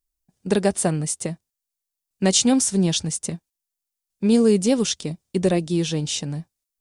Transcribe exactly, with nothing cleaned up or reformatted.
Драгоценности. Начнем с внешности. Милые девушки и дорогие женщины.